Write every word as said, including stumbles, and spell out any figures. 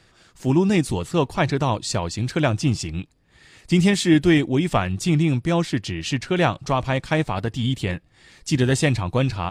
辅路内左侧快车道小型车辆禁行。今天是对违反禁令标示指示车辆抓拍开罚的第一天，记者在现场观察，